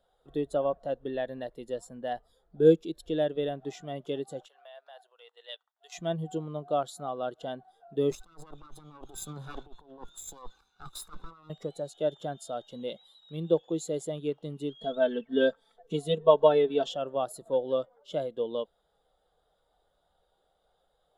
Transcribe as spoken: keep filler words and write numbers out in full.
cavab tədbirləri nəticəsində böyük itkilər verən düşmən geri çəkilməyə məcbur edilib. Düşmən hücumunun qarşısını alarkən döyüşdə Azərbaycan ordusunun hərbi qulluqçusu, Ağstafanın Köçəskər kənd sakini, min doqquz yüz səksən yeddinci il təvəllüdlü Gizir Babayev Yaşar Vasifoğlu şəhid olub.